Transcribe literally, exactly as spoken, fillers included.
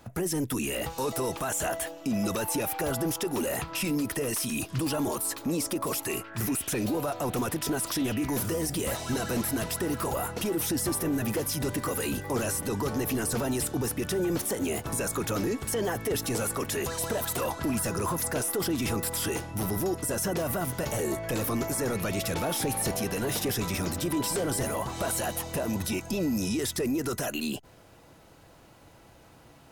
Prezentuje oto Passat. Innowacja w każdym szczególe. Silnik T S I, duża moc, niskie koszty. Dwusprzęgłowa automatyczna skrzynia biegów D S G. Napęd na cztery koła. Pierwszy system nawigacji dotykowej oraz dogodne finansowanie z ubezpieczeniem w cenie. Zaskoczony? Cena też Cię zaskoczy. Sprawdź to. Ulica Grochowska sto sześćdziesiąt trzy. w w w kropka zasada waw kropka p l. Telefon zero dwadzieścia dwa sześćset jedenaście sześćdziesiąt dziewięć zero zero. Passat. Tam, gdzie inni jeszcze nie dotarli.